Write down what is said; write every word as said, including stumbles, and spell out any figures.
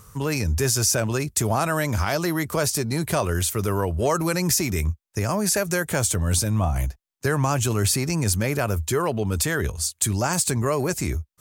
assembly and disassembly to honoring highly requested new colors for their award-winning seating, they always have their customers in mind. Their modular seating is made out of durable materials to last and grow with you.